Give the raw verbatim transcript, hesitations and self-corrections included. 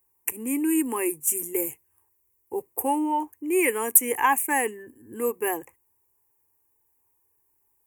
nínú ìmọ̀ ìjìnlẹ̀ okòwò ní ìrántí Alfred Nobel.